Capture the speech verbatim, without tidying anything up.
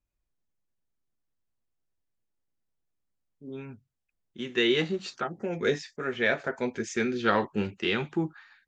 Sim. E daí a gente está com esse projeto acontecendo já há algum tempo.